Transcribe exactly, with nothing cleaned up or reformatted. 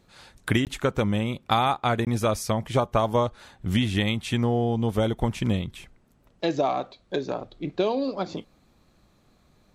crítica também à arenização que já estava vigente no, no velho continente. Exato, exato. Então, assim,